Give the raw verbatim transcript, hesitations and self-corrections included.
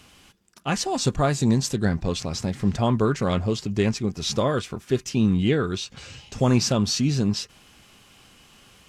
I saw a surprising Instagram post last night from Tom Bergeron, host of Dancing with the Stars for fifteen years, twenty-some seasons.